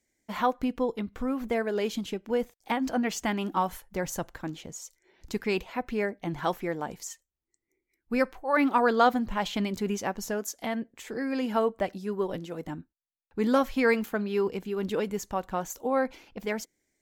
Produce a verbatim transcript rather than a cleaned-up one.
to help people improve their relationship with and understanding of their subconscious, to create happier and healthier lives. We are pouring our love and passion into these episodes and truly hope that you will enjoy them. We love hearing from you if you enjoyed this podcast or if there's